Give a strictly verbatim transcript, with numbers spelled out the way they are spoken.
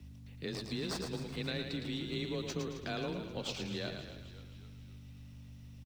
SBS এবং এনআইটিভি এই বছর অ্যালং অস্ট্রেলিয়া